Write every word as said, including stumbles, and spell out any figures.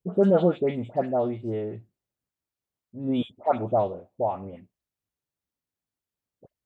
真的会给你看到一些你看不到的画面。